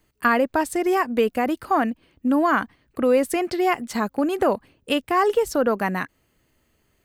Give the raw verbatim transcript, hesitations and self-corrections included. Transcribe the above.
ᱟᱰᱮᱯᱟᱥᱮ ᱨᱮᱭᱟᱜ ᱵᱮᱠᱟᱨᱤ ᱠᱷᱚᱱ ᱱᱚᱶᱟ ᱠᱨᱳᱭᱮᱥᱮᱹᱱᱴ ᱨᱮᱭᱟᱜ ᱡᱷᱟᱹᱠᱩᱱᱤ ᱫᱚ ᱮᱠᱟᱞ ᱜᱮ ᱥᱚᱨᱚᱜᱼᱟᱱᱟᱜ ᱾